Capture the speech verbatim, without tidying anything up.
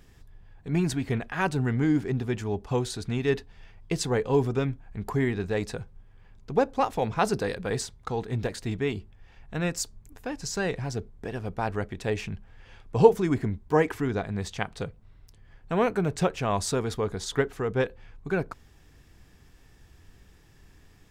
It means we can add and remove individual posts as needed, iterate over them, and query the data. The web platform has a database called IndexedDB, and it's fair to say it has a bit of a bad reputation, but hopefully we can break through that in this chapter. Now we're not going to touch our service worker script for a bit, we're going to